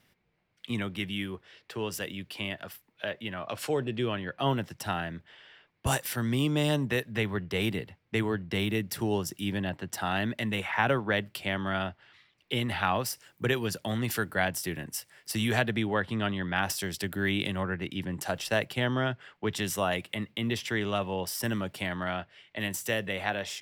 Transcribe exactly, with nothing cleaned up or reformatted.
you know, give you tools that you can't, aff- uh, you know, afford to do on your own at the time. But for me, man, that they were dated. They were dated tools even at the time, and they had a Red camera in-house, but it was only for grad students. So you had to be working on your master's degree in order to even touch that camera, which is like an industry level cinema camera. And instead they had us